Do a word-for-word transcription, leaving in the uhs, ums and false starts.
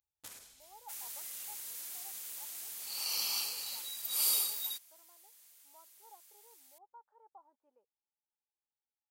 ମୋର ଅବସ୍ଥା ଗୁରୁତର ଥିଲାବେଳେ ଡାକ୍ତରମାନେ ମଧ୍ୟରାତ୍ରିରେ ମୋ ପାଖରେ ପହଞ୍ଚିଲେ।